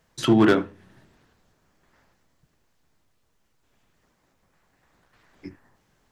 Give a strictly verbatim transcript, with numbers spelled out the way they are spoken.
Mistura.